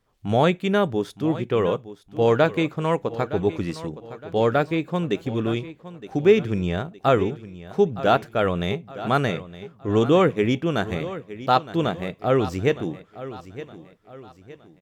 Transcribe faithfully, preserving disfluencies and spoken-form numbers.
মই কিনা বস্তুৰ ভিতৰত পৰ্দাকেইখনৰ কথা ক'ব খুজিছোঁ পৰ্দাকেইখন দেখিবলৈ খুবেই ধুনীয়া আৰু খুব ডাঠ কাৰণে মানে ৰ'দৰ হেৰিটো নাহে তাপটো নাহে আৰু যিহেতু